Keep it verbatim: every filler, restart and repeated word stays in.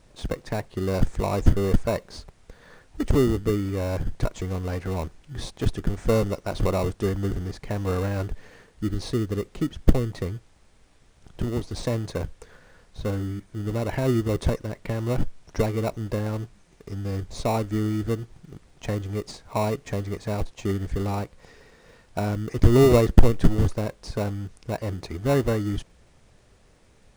spectacular fly-through effects, which we will be uh, touching on later on. Just, just to confirm that that's what I was doing, moving this camera around. You can see that it keeps pointing towards the center, so no matter how you rotate that camera, drag it up and down in the side view even, changing its height, changing its altitude if you like, um, it will always point towards that, um, that empty. Very very useful.